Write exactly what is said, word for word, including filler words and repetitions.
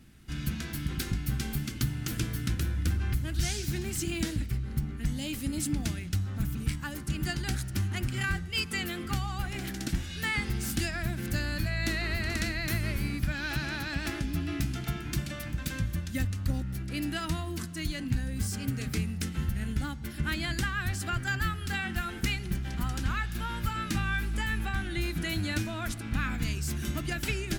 Het leven is heerlijk, het leven is mooi. Maar vlieg uit in de lucht en kruip niet in een kooi. Mens durft te leven. Je kop in de hoogte, je neus in de wind. En lap aan je laars wat een ander dan vindt. Hou een hart vol van warmte en van liefde in je borst. Maar wees op je vier.